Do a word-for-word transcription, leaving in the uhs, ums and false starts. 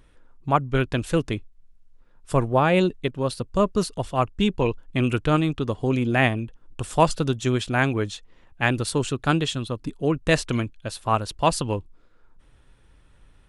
mud-built and filthy. For while it was the purpose of our people in returning to the Holy Land to foster the Jewish language and the social conditions of the Old Testament as far as possible,